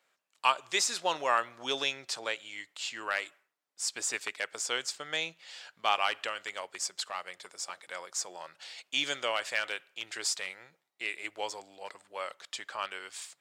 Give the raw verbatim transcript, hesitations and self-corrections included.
Uh, this is one where I'm willing to let you curate specific episodes for me, but I don't think I'll be subscribing to the Psychedelic Salon. Even though I found it interesting, it, it was a lot of work to kind of